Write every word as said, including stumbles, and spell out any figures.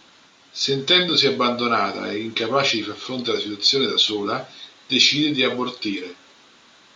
Sentendosi abbandonata e incapace di far fronte alla situazione da sola, decide di abortire.